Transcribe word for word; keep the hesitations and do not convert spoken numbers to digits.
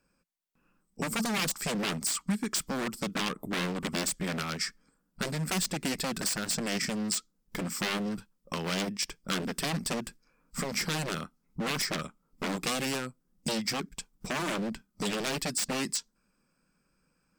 Over the last few months, we've explored the dark world of espionage and investigated assassinations, confirmed, alleged, and attempted, from China, Russia, Bulgaria, Egypt, Poland, the United States,